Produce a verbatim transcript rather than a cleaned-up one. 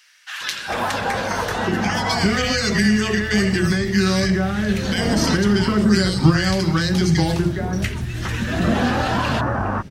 Yeah, you can make your own guys. They were talking about brown random balding guys.